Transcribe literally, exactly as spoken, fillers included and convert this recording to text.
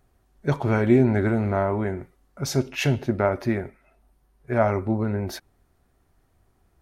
Iqbayliyen negren Mɛawin, ass-a ččan tibaɛtiyin, iɛerbuben-nsen.